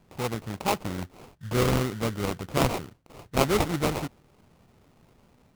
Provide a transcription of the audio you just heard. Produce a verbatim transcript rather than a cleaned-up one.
Southern Kentucky during the Delta Crisis. Now this event